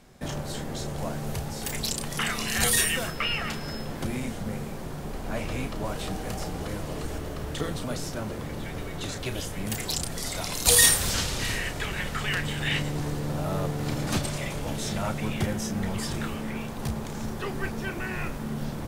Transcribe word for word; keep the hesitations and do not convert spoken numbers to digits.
Supply. I don't have that. Believe me, I hate watching Benson wail. Turns my stomach. Just give us the info and stop. Don't have clearance for that. Um, okay, well, it's not what Benson wants to do. Stupid tin man!